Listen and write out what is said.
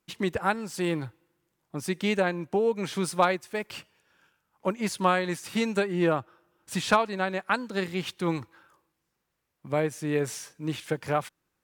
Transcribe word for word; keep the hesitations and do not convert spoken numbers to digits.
nicht mit ansehen. Und sie geht einen Bogenschuss weit weg und Ismael ist hinter ihr. Sie schaut in eine andere Richtung, weil sie es nicht verkraftet.